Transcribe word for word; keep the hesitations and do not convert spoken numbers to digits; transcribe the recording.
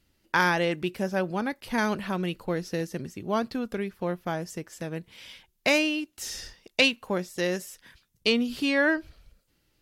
added because I want to count how many courses. Let me see. One, two, three, four, five, six, seven, eight, eight courses in here.